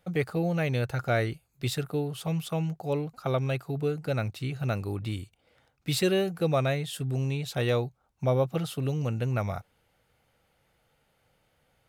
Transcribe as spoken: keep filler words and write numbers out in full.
बेखौ नायनो थाखाय बिसोरखौ सम-सम कल खालामनायखौबो गोनांथि होनांगौ दि बिसोरो गोमानाय सुबुंनि सायाव माबाफोर सुलुं मोनदों नामा।